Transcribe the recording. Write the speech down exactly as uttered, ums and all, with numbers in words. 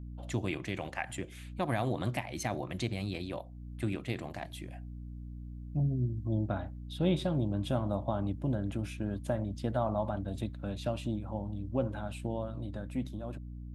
就会有这种感觉。要不然我们改一下，我们这边也有，就有这种感觉。嗯，明白。所以像你们这样的话，你不能就是在你接到老板的这个消息以后，你问他说你的具体要求。